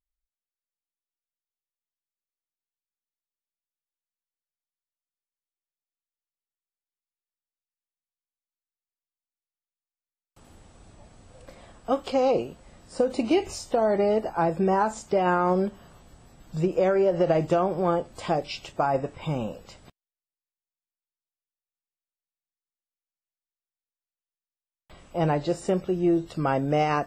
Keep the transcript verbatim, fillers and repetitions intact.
Okay, so to get started, I've masked down the area that I don't want touched by the paint. And I just simply used my matte